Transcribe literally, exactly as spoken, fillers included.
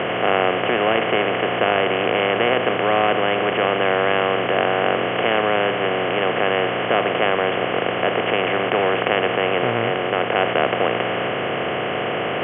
um, through the Life Saving Society, and they had some broad language on there around um, cameras and, you know, kind of stopping cameras at the change room doors kind of thing, and, mm-hmm. and not past that point.